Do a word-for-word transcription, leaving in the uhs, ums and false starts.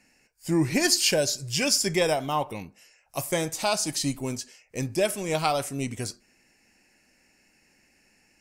through his chest just to get at Malcolm. A fantastic sequence, and definitely a highlight for me because